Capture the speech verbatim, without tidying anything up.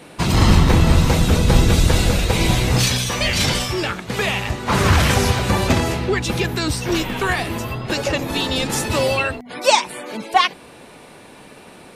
Not bad! Where'd you get those sweet threads? The convenience store? Yes! In fact,